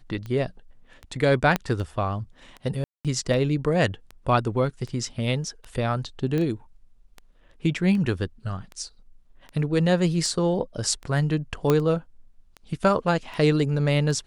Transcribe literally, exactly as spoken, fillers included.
did yet, to go back to the farm and earn his daily bread by the work that his hands found to do. He dreamed of it nights, and whenever he saw a splendid toiler, he felt like hailing the man as